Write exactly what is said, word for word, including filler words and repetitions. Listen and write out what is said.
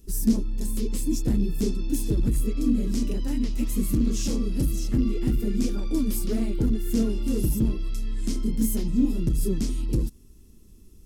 Smoke, das hier ist nicht dein Niveau, du bist der Wackste in der Liga, deine Texte sind nur Show, du hörst dich an wie ein Verlierer, ohne Swag, ohne Flow, yo Smoke, du bist ein Hurensohn,